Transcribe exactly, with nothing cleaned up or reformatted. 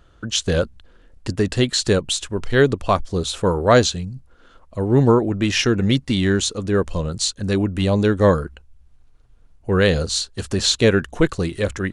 that, did they take steps to prepare the populace for a rising, a rumor would be sure to meet the ears of their opponents, and they would be on their guard. Whereas, if they scattered quickly after